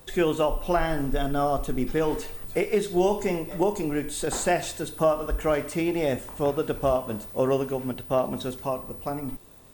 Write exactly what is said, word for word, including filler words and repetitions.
schools are planned and are to be built. Is walking walking routes assessed as part of the criteria for the department or other government departments as part of the planning?